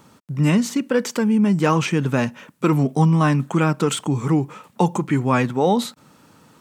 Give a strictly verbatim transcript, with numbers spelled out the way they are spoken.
Dnes si predstavíme ďalšie dve. Prvú online kurátorskú hru Occupy White Walls